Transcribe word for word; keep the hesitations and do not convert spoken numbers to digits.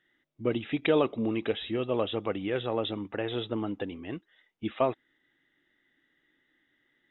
Verifica la comunicació de les avaries a les empreses de manteniment i fa